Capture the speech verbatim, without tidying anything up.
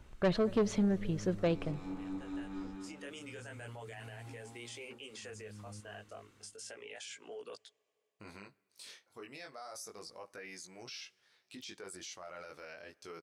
Gretel gives him a piece of bacon. Szinte mindig az ember magánál kezd, és én, én is ezért használtam ezt a személyes módot. Uh-huh. Hogy milyen választod az ateizmus, kicsit ez is már eleve egy